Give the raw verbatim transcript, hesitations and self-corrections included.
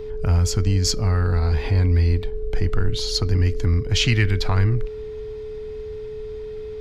Uh, so these are uh, handmade papers, so they make them a sheet at a time.